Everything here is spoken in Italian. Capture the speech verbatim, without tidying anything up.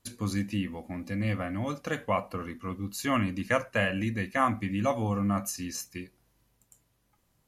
Il dispositivo conteneva inoltre quattro riproduzioni di cartelli dei campi di lavoro nazisti.